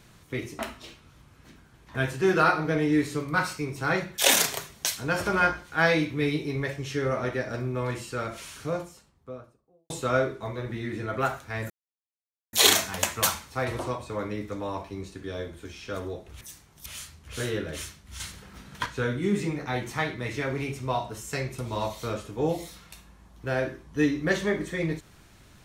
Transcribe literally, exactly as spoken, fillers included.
fit it. Now to do that I'm going to use some masking tape, and that's going to aid me in making sure I get a nice uh, cut, but also I'm going to be using a black pen and a black tabletop, so I need the markings to be able to show up clearly. So using a tape measure, we need to mark the centre mark first of all. Now the measurement between the